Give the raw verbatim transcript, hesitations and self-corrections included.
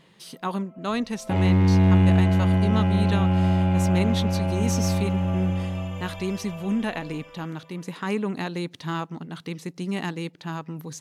Auch im Neuen Testament haben wir einfach immer wieder, dass Menschen zu Jesus finden, nachdem sie Wunder erlebt haben, nachdem sie Heilung erlebt haben und nachdem sie Dinge erlebt haben, wo